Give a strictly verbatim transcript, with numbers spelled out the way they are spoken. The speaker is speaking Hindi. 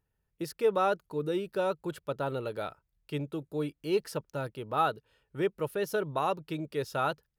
इसके बाद, कोदई का कुछ पता न लगा, किन्तु कोई एक सप्ताह के बाद, वे प्रोफ़ेसर बाब किंग के साथ,